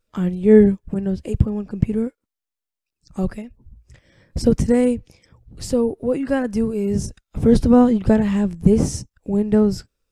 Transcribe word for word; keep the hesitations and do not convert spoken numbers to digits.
on your Windows eight point one computer. Okay, so today, so what you gotta do is, first of all, you gotta have this Windows